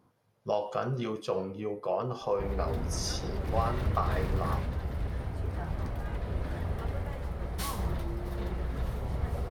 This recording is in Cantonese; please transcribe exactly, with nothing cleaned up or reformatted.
落緊要仲要趕去牛池灣大欖